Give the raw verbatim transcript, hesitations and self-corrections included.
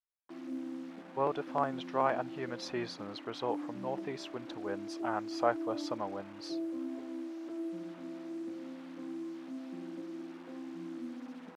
Well-defined dry and humid seasons result from northeast winter winds and southwest summer winds.